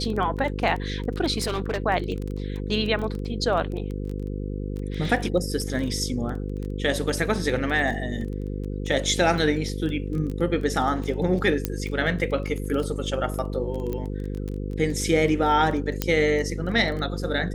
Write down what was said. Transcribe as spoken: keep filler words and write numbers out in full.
no, perché? Eppure ci sono pure quelli, li viviamo tutti i giorni. Ma infatti questo è stranissimo, eh. Cioè su queste cose secondo me eh, cioè ci saranno degli studi mh, proprio pesanti, o comunque sicuramente qualche filosofo ci avrà fatto pensieri vari, perché secondo me è una cosa veramente